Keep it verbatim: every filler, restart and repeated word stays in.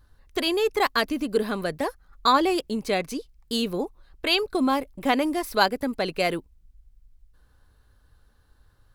త్రినేత్ర అతిథి గృహం వద్ద ఆలయ ఇన్ఛార్జి, ఈ.ఓ. ప్రేమ్ కుమార్ ఘనంగా స్వాగతం పలికారు.